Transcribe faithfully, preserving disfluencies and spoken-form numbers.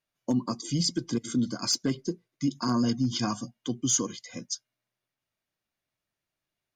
om advies betreffende de aspecten die aanleiding gaven tot bezorgdheid.